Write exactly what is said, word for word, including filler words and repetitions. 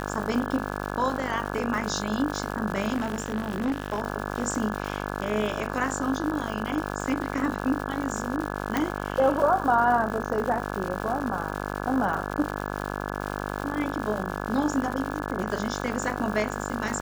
sabendo que poderá ter mais gente também, mas você não, não importa, porque assim, é, é coração de mãe, né? Sempre cabe mais um, né? Eu vou amar vocês aqui, eu vou amar, amar. Ai, que bom. Nossa, ainda bem que a gente teve essa conversa assim mais